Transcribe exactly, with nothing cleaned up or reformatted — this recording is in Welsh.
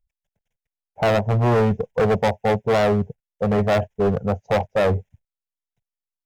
Pa fath o fwyd oedd y bobl dlawd yn ei dderbyn yn y tlotai?